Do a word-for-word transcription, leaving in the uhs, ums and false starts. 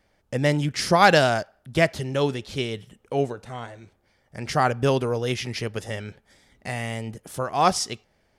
And then you try to get to know the kid over time and try to build a relationship with him. And for us, it,